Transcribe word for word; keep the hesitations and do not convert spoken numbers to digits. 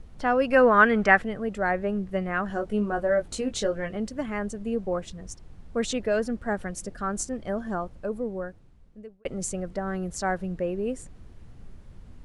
Towie go on indefinitely driving the now healthy mother of two children into the hands of the abortionist, where she goes in preference to constant ill health, overwork, and the witnessing of dying and starving babies.